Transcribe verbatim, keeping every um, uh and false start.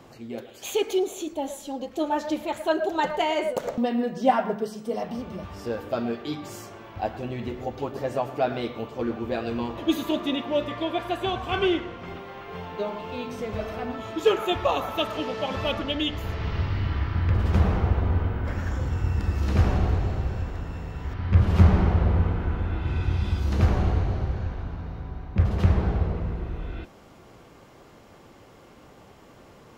patriote. C'est une citation de Thomas Jefferson pour ma thèse. Même le diable peut citer la Bible. Ce fameux X a tenu des propos très enflammés contre le gouvernement. Mais ce sont uniquement des conversations entre amis. Donc X est votre ami? Je ne sais pas, si ça se trouve on parle pas du même X.